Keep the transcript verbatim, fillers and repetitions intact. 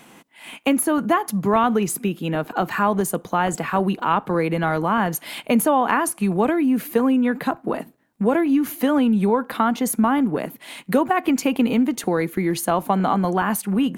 And so that's broadly speaking of, of how this applies to how we operate in our lives. And so I'll ask you, what are you filling your cup with? What are you filling your conscious mind with? Go back and take an inventory for yourself on the, on the last week.